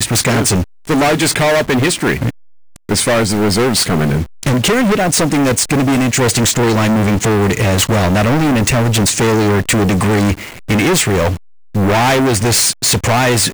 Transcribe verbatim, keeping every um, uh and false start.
Wisconsin. The largest call-up in history as far as the reserves coming in. And Karen hit on something that's going to be an interesting storyline moving forward as well. Not only an intelligence failure to a degree in Israel, why was this surprise